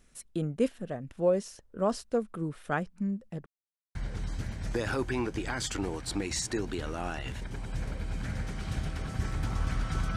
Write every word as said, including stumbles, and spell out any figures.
indifferent voice, Rostov grew frightened at. They're hoping that the astronauts may still be alive.